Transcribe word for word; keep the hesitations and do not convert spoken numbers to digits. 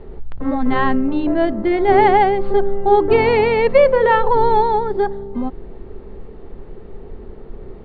Mon ami me délaisse, au gué vive la rose. Mon